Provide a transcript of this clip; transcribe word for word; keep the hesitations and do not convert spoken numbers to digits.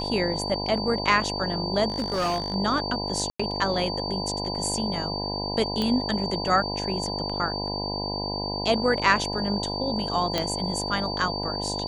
appears that Edward Ashburnham led the girl not up the straight alley that leads to the casino, but in under the dark trees of the park. Edward Ashburnham told me all this in his final outburst,